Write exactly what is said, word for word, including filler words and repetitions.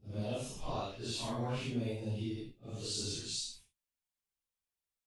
The man of the pot is far more humane than he of the scissors.